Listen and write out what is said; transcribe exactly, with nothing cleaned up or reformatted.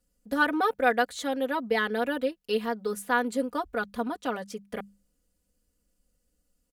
ଧର୍ମା ପ୍ରଡକ୍ସନର ବ୍ୟାନରରେ ଏହା ଦୋସାଂଝଙ୍କ ପ୍ରଥମ ଚଳଚ୍ଚିତ୍ର ।